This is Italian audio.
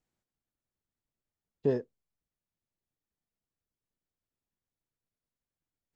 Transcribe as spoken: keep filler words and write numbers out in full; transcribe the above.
Che